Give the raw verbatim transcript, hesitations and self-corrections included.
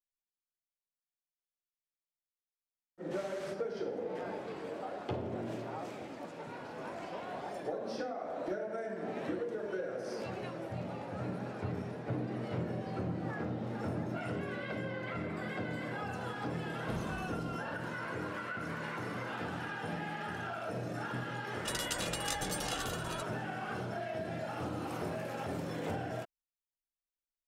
Drive special. One shot, gentlemen, give it your best.